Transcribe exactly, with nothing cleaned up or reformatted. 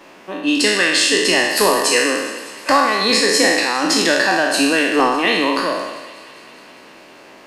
已经为事件做了结论。当年仪式现场，记者看到几位老年游客